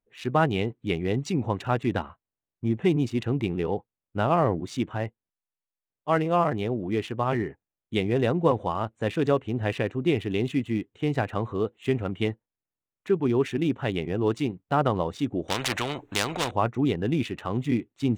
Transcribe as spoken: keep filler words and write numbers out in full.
十八年演员境况差距大，女配逆袭成顶流，男二五戏拍。二零二二年五月十八日，演员梁冠华在社交平台晒出电视连续剧《天下长河》宣传片。这部由实力派演员罗晋搭档老戏骨黄志忠、梁冠华主演的历史长剧，近